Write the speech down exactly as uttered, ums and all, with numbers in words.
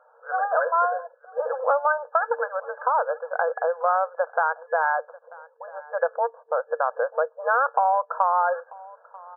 Well, well, I'm perfectly with this cause. I just, I, I love the fact that we just did a Forbes post about this. Like, not all cause